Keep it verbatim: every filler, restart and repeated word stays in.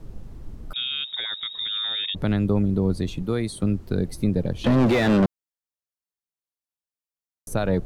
Până în două mii douăzeci și doi sunt extinderea Schengen, starea